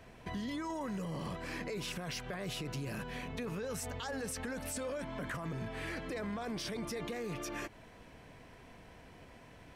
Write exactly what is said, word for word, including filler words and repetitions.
Juno, ich verspreche dir, du wirst alles Glück zurückbekommen. Der Mann schenkt dir Geld.